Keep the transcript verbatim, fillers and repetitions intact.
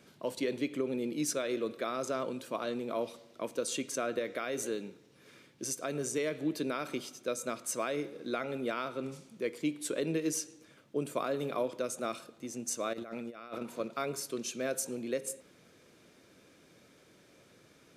auf die Entwicklungen in Israel und Gaza und vor allen Dingen auch auf das Schicksal der Geiseln. Es ist eine sehr gute Nachricht, dass nach zwei langen Jahren der Krieg zu Ende ist und vor allen Dingen auch, dass nach diesen zwei langen Jahren von Angst und Schmerzen nun die letzten